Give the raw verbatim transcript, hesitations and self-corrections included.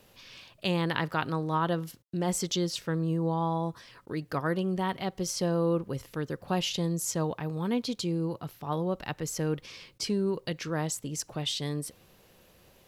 And I've gotten a lot of messages from you all regarding that episode with further questions. So I wanted to do a follow-up episode to address these questions.